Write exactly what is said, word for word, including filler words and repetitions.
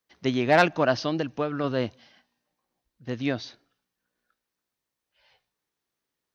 de llegar al corazón del pueblo de, de Dios.